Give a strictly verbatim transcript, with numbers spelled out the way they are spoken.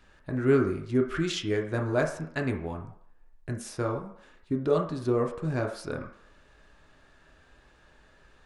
And really, you appreciate them less than anyone, and so you don't deserve to have them.